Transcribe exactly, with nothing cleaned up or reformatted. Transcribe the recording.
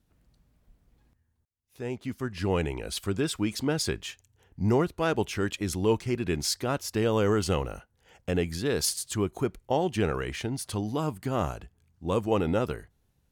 Thank you for joining us for this week's message. North Bible Church is located in Scottsdale, Arizona, and exists to equip all generations to love God, love one another,